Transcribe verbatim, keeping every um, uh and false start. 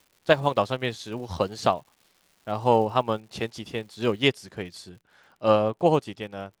在荒岛上面食物很少，然后他们前几天只有叶子可以吃，呃，过后几天呢，